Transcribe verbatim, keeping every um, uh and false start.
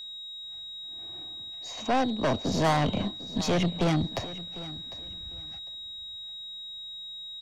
Свадьба в зале, Дербент.